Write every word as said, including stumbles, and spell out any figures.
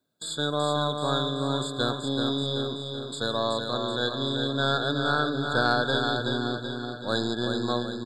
صراط المستقيم صراط الذين أنعمت عليهم غير المغضوب